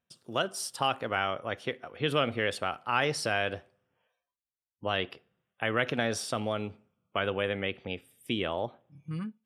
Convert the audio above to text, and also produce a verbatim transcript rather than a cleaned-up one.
let's talk about, like, here, here's what I'm curious about. I said, like, I recognize someone by the way they make me feel. Mm-hmm.